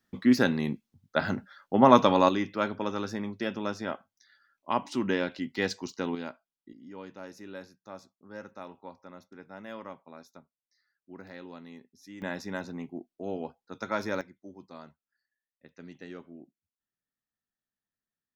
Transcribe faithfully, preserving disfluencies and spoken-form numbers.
kyse, niin tähän omalla tavallaan liittyy aika paljon tällaisia niin kuin tietynlaisia absurdejakin keskusteluja, joita ei silleen sitten taas vertailukohtana, jos pidetään eurooppalaista urheilua, niin siinä ei sinänsä niin kuin ole. Totta kai sielläkin puhutaan, että miten joku